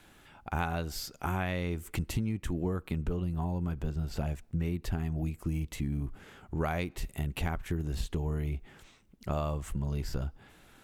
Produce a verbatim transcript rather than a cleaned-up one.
As I've continued to work in building all of my business, I've made time weekly to write and capture the story of Melissa.